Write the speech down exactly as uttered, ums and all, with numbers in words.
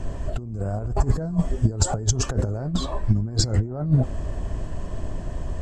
Tundra àrtica i als Països Catalans només arriben